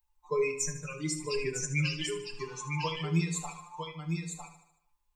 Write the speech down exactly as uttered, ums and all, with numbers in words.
koji centralistički razmišljaju, kojima nije stalo, kojima nije stalo.